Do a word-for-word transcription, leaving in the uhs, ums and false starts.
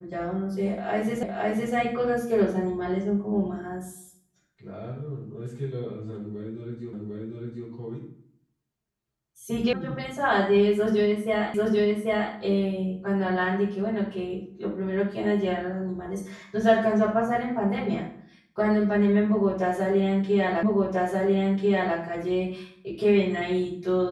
ya no sé, a veces, a veces hay cosas que los animales son como más, Claro, no es que lo- a los animales no les dio COVID. sí que yo pensaba de eso, yo decía, eso yo decía eh, cuando hablaban de que, bueno, que lo primero que iban a llegar a los animales, nos alcanzó a pasar en pandemia. Cuando en pandemia en Bogotá salían que a la, Bogotá salían que a la calle, eh, que ven ahí todo